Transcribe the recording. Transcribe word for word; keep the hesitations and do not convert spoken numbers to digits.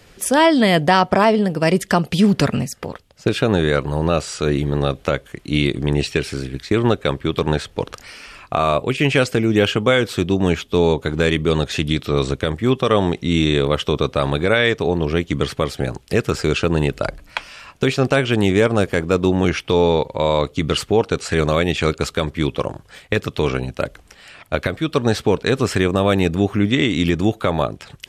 Специальное, да, правильно говорить, компьютерный спорт. Совершенно верно. У нас именно так и в Министерстве зафиксировано компьютерный спорт. Очень часто люди ошибаются и думают, что когда ребенок сидит за компьютером и во что-то там играет, он уже киберспортсмен. Это совершенно не так. Точно так же неверно, когда думают, что киберспорт – это соревнование человека с компьютером. Это тоже не так. А компьютерный спорт – это соревнование двух людей или двух команд.